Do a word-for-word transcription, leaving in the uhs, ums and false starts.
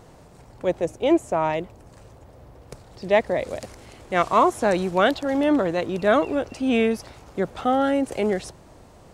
with this inside to decorate with. Now also you want to remember that you don't want to use your pines and your